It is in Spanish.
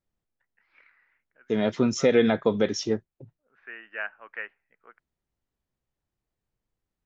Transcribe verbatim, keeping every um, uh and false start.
Se Casi me fue un cero en la conversión. sí, ya, ok. Ok.